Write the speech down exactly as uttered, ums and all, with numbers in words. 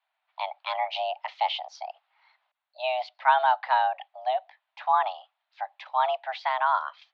and energy efficiency. Use promo code loop twenty for twenty percent off